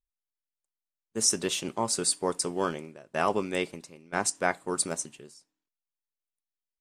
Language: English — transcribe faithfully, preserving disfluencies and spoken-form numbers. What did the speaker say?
This edition also sports a warning that the album may contain masked backwards messages.